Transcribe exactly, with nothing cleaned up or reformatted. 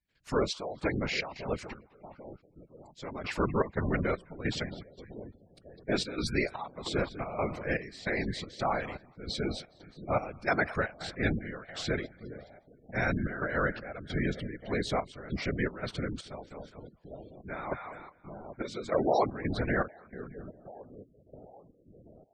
for assaulting the shoplifter. So much for broken windows policing. This is the opposite of a sane society. This is uh, Democrats in New York City. And Mayor Eric Adams, who used to be a police officer and should be arrested himself. Now, this is a Walgreens in here.